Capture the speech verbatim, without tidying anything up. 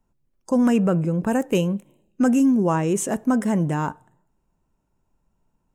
Kung may bagyong parating, maging wise at maghanda.